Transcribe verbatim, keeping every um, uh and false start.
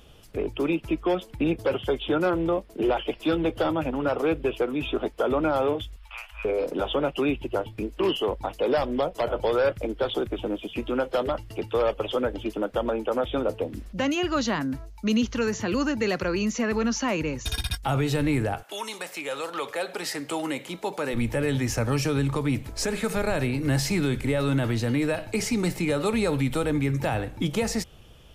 eh, turísticos y perfeccionando la gestión de camas en una red de servicios escalonados, eh, las zonas turísticas, incluso hasta el AMBA, para poder, en caso de que se necesite una cama, que toda persona que necesite una cama de internación la tenga. Daniel Goyán, ministro de Salud de la provincia de Buenos Aires. Avellaneda. Un investigador local presentó un equipo para evitar el desarrollo del COVID. Sergio Ferrari, nacido y criado en Avellaneda, es investigador y auditor ambiental y que hace